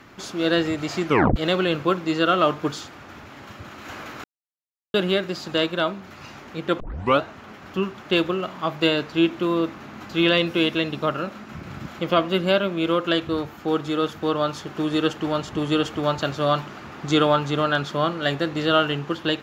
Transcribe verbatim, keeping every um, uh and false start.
whereas this is the enable input. These are all outputs. So here this diagram, it a truth table of the three to three line to eight line decoder. If you observe here, we wrote like uh, four zeros, four ones, two zeros, two ones, two zeros, two ones, and so on, zero one, zero one, and so on, like that. These are all inputs like